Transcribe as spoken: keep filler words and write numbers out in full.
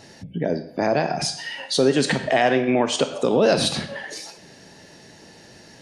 You guys are badass. So they just kept adding more stuff to the list.